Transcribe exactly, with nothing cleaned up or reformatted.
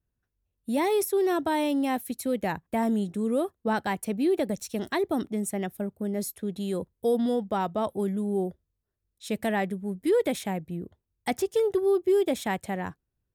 Ya yi suna bayan ya fito da Dami Duro, waƙa ta biyu daga cikin albam ɗinsa na farko na studio, Omo Baba Oluwo, shekara dubu biyu da sha biyu. A cikin dubu biyu da sha tara,